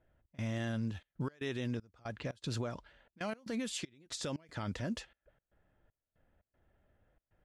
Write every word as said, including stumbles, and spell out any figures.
and read it into the podcast as well. Now, I don't think it's cheating. It's still my content.